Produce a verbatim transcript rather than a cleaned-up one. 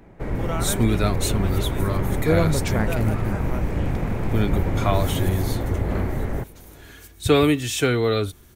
smooth out some of this rough Good on the tracking. I'm gonna go polish these. So let me just show you what I was